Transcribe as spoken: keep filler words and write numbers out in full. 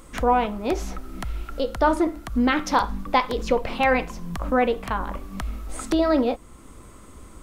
trying this, it doesn't matter that it's your parents' credit card. Stealing it